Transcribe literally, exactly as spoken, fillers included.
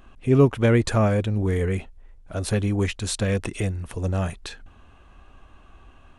He looked very tired and weary, and said he wished to stay at the inn for the night.